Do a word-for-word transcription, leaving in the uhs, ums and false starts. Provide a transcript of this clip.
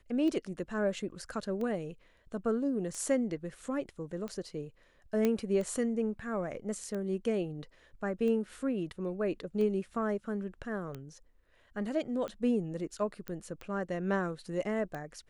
Immediately the parachute was cut away, the balloon ascended with frightful velocity, owing to the ascending power it necessarily gained by being freed from a weight of nearly five hundred pounds. And had it not been that its occupants applied their mouths to the airbags,